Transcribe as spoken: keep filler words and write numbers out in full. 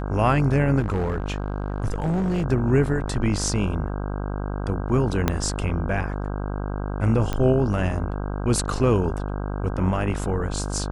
lying there in the gorge, with only the river to be seen, the wilderness came back, and the whole land was clothed with the mighty forests.